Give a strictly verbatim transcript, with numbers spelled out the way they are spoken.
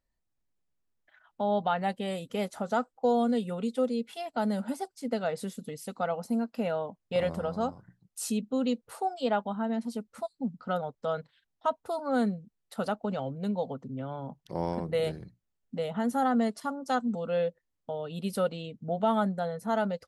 어, 만약에 이게 저작권을 요리조리 피해가는 회색지대가 있을 수도 있을 거라고 생각해요. 예를 들어서 아, 지브리 풍이라고 하면 사실 풍, 그런 어떤 화풍은 저작권이 없는 거거든요. 아, 근데 네. 네, 한 사람의 창작물을 어, 이리저리 모방한다는 사람의